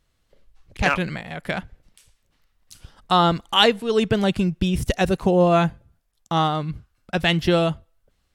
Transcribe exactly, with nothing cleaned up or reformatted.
Captain yeah. America. Um, I've really been liking Beast as a core um, Avenger.